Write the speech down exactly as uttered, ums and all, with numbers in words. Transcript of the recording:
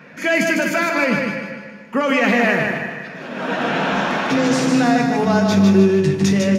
Guys to the family, grow your hair. Just like watching Luda